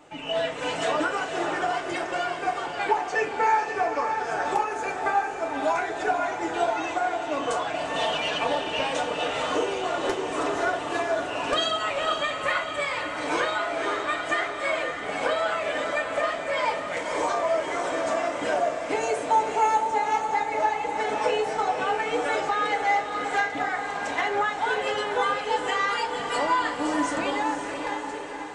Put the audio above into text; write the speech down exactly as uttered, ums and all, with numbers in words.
What's his badge number? What is his badge number? Why did you hide me from your badge number? I want the badge number. Who are you protecting? Who are you protecting? Who are you protecting? Who are you protecting? Who are you protecting? Peaceful protest. Everybody's been peaceful. Nobody's been violent except for N Y P D. Why is that? We know.